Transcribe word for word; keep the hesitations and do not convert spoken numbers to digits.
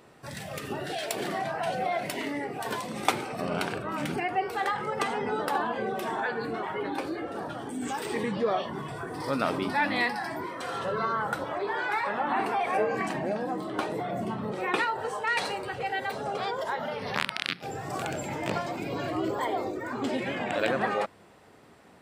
seven pa lang po namin luto. Video ah. Oh, nabi. Kano yan? Kaya naubos natin. Matira na po. Talaga po.